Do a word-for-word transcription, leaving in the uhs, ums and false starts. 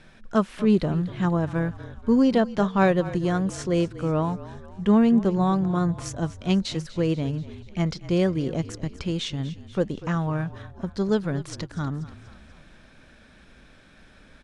of freedom, however, buoyed up the heart of the young slave girl during the long months of anxious waiting and daily expectation for the hour of deliverance to come.